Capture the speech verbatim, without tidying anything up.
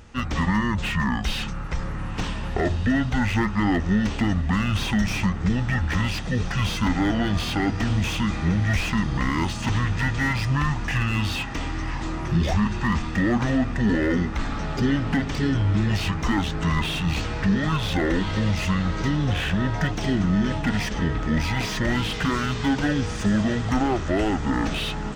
Hidrantes. A banda já gravou também seu segundo disco, que será lançado no segundo semestre de dois mil e quinze. O repertório atual conta com músicas desses dois álbuns em conjunto com outras composições que ainda não foram gravadas.